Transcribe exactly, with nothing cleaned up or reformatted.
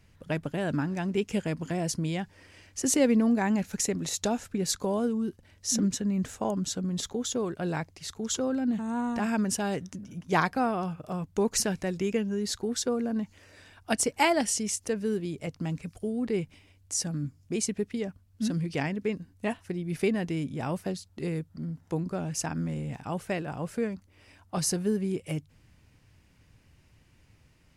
repareret mange gange, det ikke kan repareres mere. Så ser vi nogle gange, at for eksempel stof bliver skåret ud som mm. sådan en form som en skosål og lagt i skosålerne. Ah. Der har man så jakker og, og bukser, der ligger nede i skosålerne. Og til allersidst, der ved vi, at man kan bruge det som W C-papir, mm. som hygiejnebind, ja. Fordi vi finder det i affaldsbunker øh, sammen med affald og afføring. Og så ved vi, at